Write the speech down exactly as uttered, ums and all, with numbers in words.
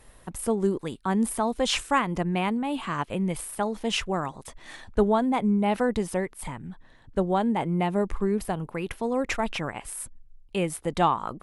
Absolutely unselfish friend a man may have in this selfish world, the one that never deserts him, the one that never proves ungrateful or treacherous, is the dog.